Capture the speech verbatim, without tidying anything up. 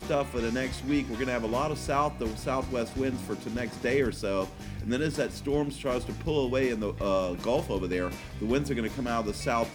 stuff for the next week. We're going to have a lot of south to southwest winds for the next day or so. And then as that storm tries to pull away in the uh, Gulf over there, the winds are going to come out of the south